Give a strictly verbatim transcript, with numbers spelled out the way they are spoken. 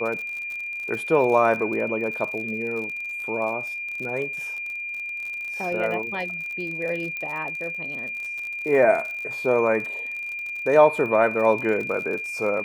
but they're still alive, but we had like a couple near frost nights. Oh so, yeah, that might be really bad for plants. Yeah, so like they all survive, they're all good, but it's uh,